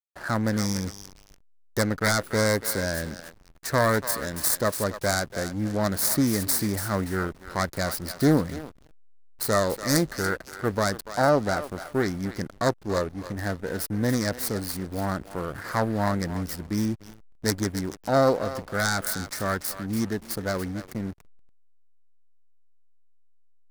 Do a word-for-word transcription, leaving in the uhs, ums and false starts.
how many demographics and charts and stuff like that that you want to see and see how your podcast is doing. So Anchor provides all that for free. You can upload, you can have as many episodes as you want for how long it needs to be. They give you all of the graphs and charts needed so that way you can